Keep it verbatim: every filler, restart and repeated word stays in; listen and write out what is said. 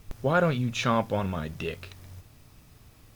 Why don't you chomp on my dick?